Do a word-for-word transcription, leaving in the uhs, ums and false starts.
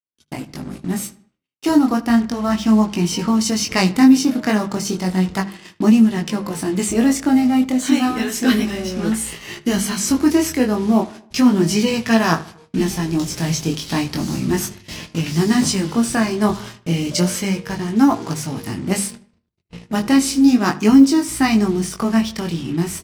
きたいと思います。今日のご担当は兵庫県司法書士会伊丹支部からお越しいただいた森村京子さんです。よろしくお願いいたします。はい、よろしくお願いします。では早速ですけども、今日の事例から皆さんにお伝えしていきたいと思います。えー、ななじゅうごさいの、えー、女性からのご相談です。私にはよんじゅっさいの息子が一人います。